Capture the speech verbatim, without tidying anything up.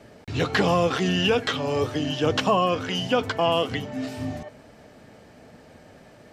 Yakari, yakari, yakari, yakari.